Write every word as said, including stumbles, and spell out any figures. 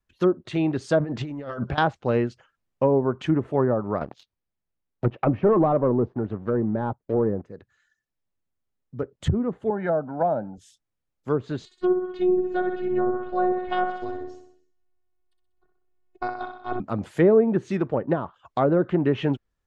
thirteen to seventeen yard pass plays over two to four yard runs, which I'm sure a lot of our listeners are very math oriented. But two to four yard runs versus thirteen to seventeen yard play, pass plays. I'm, I'm failing to see the point. Now, are there conditions